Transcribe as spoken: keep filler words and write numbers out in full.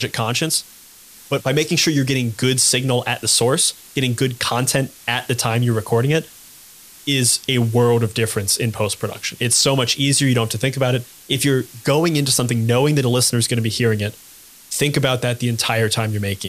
conscience, but by making sure you're getting good signal at the source, getting good content at the time you're recording it, is a world of difference in post-production. It's so much easier. You don't have to think about it. If you're going into something knowing that a listener is going to be hearing it, think about that the entire time you're making